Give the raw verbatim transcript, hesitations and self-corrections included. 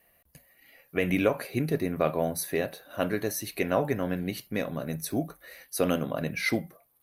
Wenn die Lok hinter den Waggons fährt, handelt es sich genau genommen nicht mehr um einen Zug, sondern um einen Schub.